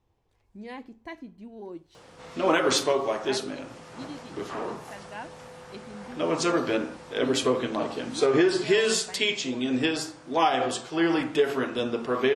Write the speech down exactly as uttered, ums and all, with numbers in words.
No one ever spoke like this man before. No one's ever been ever spoken like him. So his his teaching in his life was clearly different than the prevailing